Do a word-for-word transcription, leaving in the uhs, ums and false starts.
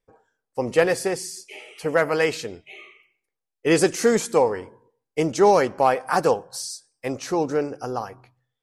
from Genesis to Revelation. It is a true story, enjoyed by adults and children alike.